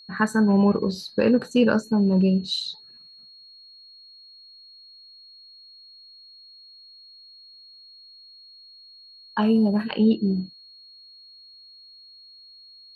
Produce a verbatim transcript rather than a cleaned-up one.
حسن ومرقص بقاله كتير اصلا ما جاش. ايوه ده حقيقي.